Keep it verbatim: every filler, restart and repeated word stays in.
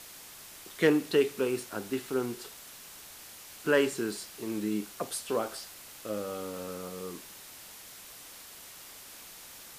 can take place at different places in the abstract uh,